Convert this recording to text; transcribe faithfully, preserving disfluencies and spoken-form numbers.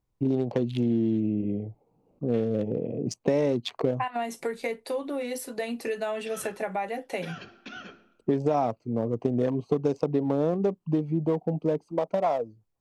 clínica de é, estética. Ah, mas porque tudo isso dentro de onde você trabalha tem. Exato, nós atendemos toda essa demanda devido ao Complexo Matarazzo.